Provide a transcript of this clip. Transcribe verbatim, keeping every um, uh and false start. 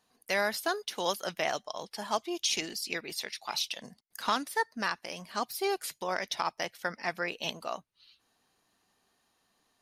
There are some tools available to help you choose your research question. Concept mapping helps you explore a topic from every angle.